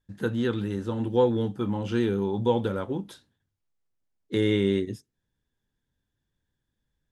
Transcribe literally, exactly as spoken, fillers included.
c'est-à-dire les endroits où on peut manger euh, au bord de la route. Et